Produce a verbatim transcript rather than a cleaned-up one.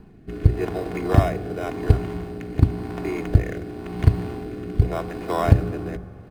It just won't be right without your being there. So I'm sure I have been there.